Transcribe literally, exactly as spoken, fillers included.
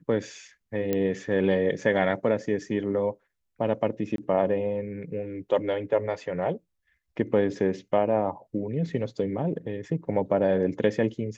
pues eh, se le, se gana, por así decirlo, para participar en un torneo internacional, que pues es para junio, si no estoy mal, eh, sí, como para del trece al quince